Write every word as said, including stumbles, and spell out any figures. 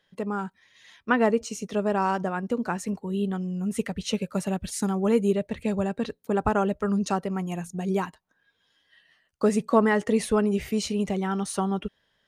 Ma magari ci si troverà davanti a un caso in cui non non si capisce che cosa la persona vuole dire perché quella per quella parola è pronunciata in maniera sbagliata. Così come altri suoni difficili in italiano sono tu